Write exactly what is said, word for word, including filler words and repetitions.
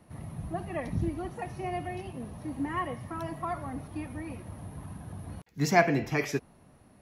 Look at her. She looks like she ain't ever eaten. She's mad. It's probably has heartworm. She can't breathe. This happened in Texas.